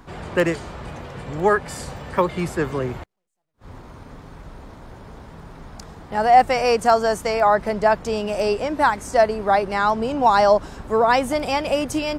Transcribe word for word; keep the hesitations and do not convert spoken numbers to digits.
that it works cohesively. Now, the F A A tells us they are conducting an impact study right now. Meanwhile, Verizon and A T and